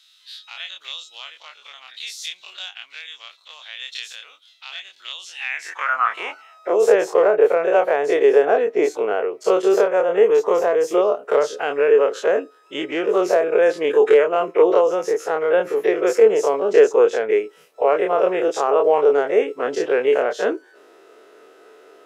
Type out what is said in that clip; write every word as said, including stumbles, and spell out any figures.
అలాగే blouse body part కూడా మనకి సింపుల్ గా ఎంబ్రాయిడరీ వర్క్ తో హైలైట్ చేశారు. అలాగే బ్లౌజ్ హ్యాండ్స్ కూడా మనకి టూ సైడ్స్ కూడా డిఫరెంట్ గా ఫ్యాన్సీ డిజైన్ అది తీసుకున్నారు. సో చూసారు కదండి విస్కో సారీస్ లో క్రష్ ఎంబ్రాయిడరీ వర్క్ స్టైల్. ఈ బ్యూటిఫుల్ సారీ ప్రైస్ మీకు కేవలం two thousand six hundred and fifty rupees కి మీ సొంతం చేసుకోవచ్చండి. క్వాలిటీ మాత్రం మీకు చాలా బాగుంటుందండి. మంచి ట్రెండీ కలెక్షన్.